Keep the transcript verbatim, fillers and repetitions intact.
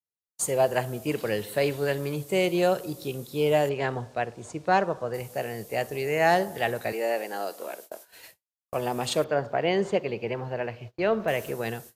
se va a transmitir por el Facebook del Ministerio y quien quiera, digamos, participar va a poder estar en el Teatro Ideal de la localidad de Venado Tuerto. Con la mayor transparencia que le queremos dar a la gestión para que, bueno,